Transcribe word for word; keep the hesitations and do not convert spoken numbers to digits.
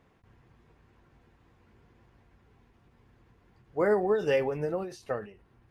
Where were they when the noise started?